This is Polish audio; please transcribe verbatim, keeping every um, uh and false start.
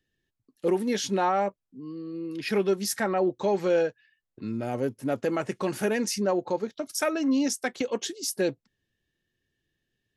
również na środowiska naukowe, nawet na tematy konferencji naukowych, to wcale nie jest takie oczywiste.